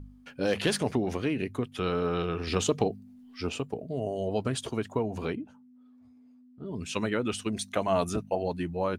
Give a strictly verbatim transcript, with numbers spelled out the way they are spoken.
Euh, qu'est-ce qu'on peut ouvrir? Écoute, euh, je sais pas. Je sais pas. On va bien se trouver de quoi ouvrir. On est sûrement capable de se trouver une petite commandite pour avoir des boîtes